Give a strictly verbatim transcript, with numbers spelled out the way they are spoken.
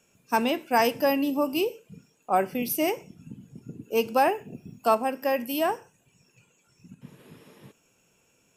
हमें फ्राई करनी होगी। और फिर से एक बार कवर कर दिया।